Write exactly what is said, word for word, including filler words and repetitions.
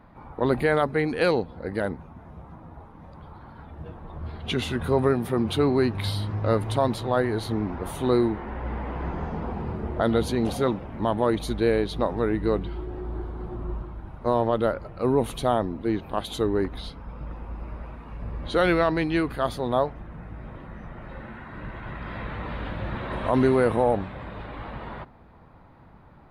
Well, again, I've been ill again. Just recovering from two weeks of tonsillitis and the flu. And as you can still, my voice today is not very good. Oh, I've had a, a rough time these past two weeks. So anyway, I'm in Newcastle now. On my way home.